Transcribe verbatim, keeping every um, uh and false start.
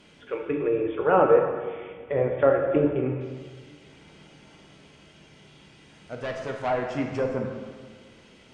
completely surrounded, and started thinking. Uh, Dexter Fire Chief Jotham